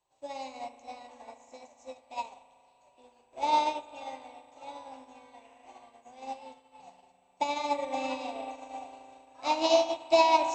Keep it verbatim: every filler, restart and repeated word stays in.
When my sister's back, you back, you're killing me away, bad way. I hate that.